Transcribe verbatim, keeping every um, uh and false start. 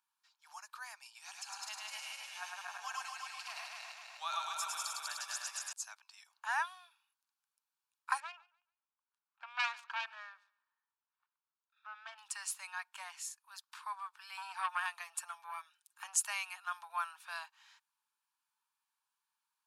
You won a Grammy. You had a top ten hit. What, what, what, what, what's, what's, what's, what's happened to you? Um, I think the most kind of momentous thing, I guess, was probably Hold My Hand going to number one and staying at number one for